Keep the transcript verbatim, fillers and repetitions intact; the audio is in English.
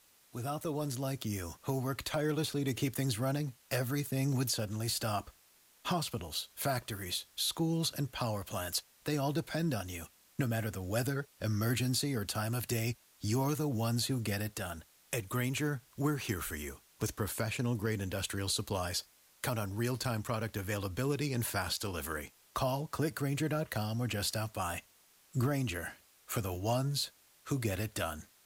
Without the ones like you, who work tirelessly to keep things running, everything would suddenly stop. Hospitals, factories, schools, and power plants, they all depend on you. No matter the weather, emergency, or time of day, you're the ones who get it done. At Grainger, we're here for you with professional-grade industrial supplies. Count on real-time product availability and fast delivery. Call, click Grainger dot com, or just stop by. Grainger, for the ones who get it done.